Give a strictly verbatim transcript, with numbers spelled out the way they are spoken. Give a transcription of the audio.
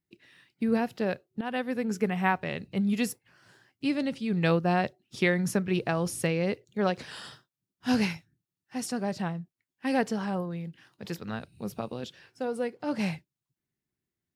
you have to, not everything's going to happen. And you just, even if you know that, hearing somebody else say it, you're like, okay, I still got time. I got till Halloween, which is when that was published. So I was like, okay,